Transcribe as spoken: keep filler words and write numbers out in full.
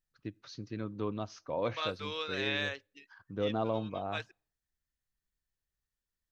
tipo, sentindo dor nas Uma costas, no dor, peito, né? Que, dor que na não, não lombar. faz.